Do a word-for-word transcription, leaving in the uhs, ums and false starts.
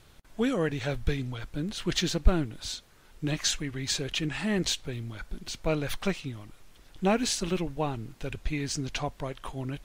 We already have beam weapons, which is a bonus. Next we research enhanced beam weapons by left-clicking on it. Notice the little one that appears in the top right corner